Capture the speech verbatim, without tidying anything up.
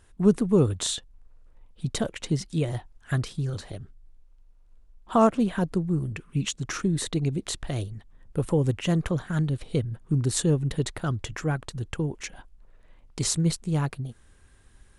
With the words, he touched his ear and healed him. Hardly had the wound reached the true sting of its pain before the gentle hand of him whom the servant had come to drag to the torture dismissed the agony,